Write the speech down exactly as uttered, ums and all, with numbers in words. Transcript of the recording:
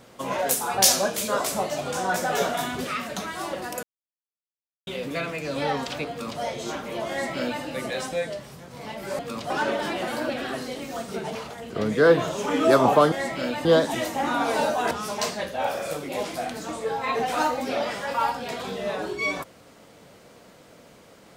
Let's not touch it. We're not gonna touch it. We gotta make it a little thick though. Like this thick? Doing good? You having fun yet?